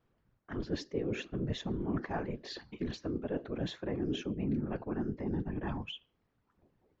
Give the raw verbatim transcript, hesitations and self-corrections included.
Els estius també són molt càlids i les temperatures freguen sovint la quarantena de graus.